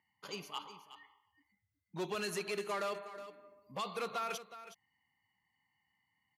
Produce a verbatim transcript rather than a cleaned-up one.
খিফা, গোপনে জিকির করো, ভদ্রতার